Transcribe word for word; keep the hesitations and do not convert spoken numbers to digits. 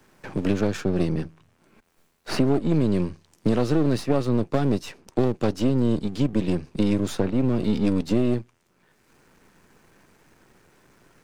в ближайшее время. С его именем неразрывно связана память о падении и гибели и Иерусалима, и Иудеи,